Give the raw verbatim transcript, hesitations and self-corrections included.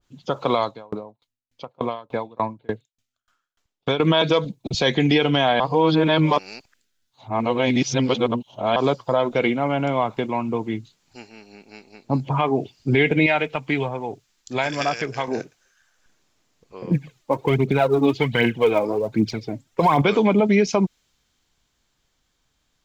चक्कर लगा के आओ जाओ, चक्कर लगा के आओ ग्राउंड के। फिर मैं जब सेकंड ईयर में आया हो जिन्हें म- हम्म हाँ ना भाई, इसने मतलब हालत खराब करी ना मैंने वहां के लॉन्डो की। हम्म हम्म हम्म, हम्म, अब भागो, लेट नहीं आ रहे तब भी भागो, लाइन बना के भागो। ओ, और कोई रुक जाता तो उसमें बेल्ट बजा दो पीछे से। तो वहां पे तो मतलब ये सब